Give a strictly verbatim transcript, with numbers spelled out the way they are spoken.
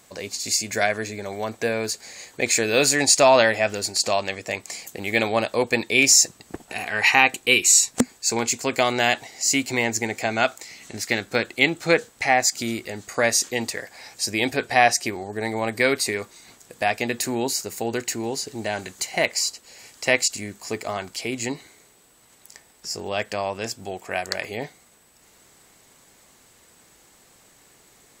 H T C drivers. You're going to want those. Make sure those are installed. I already have those installed and everything. Then you're going to want to open Ace or Hack Ace. So once you click on that, C command is going to come up, and it's going to put input passkey and press enter. So the input passkey, what we're going to want to go to, back into tools, the folder tools, and down to text. Text, you click on Cajun. Select all this bullcrap right here.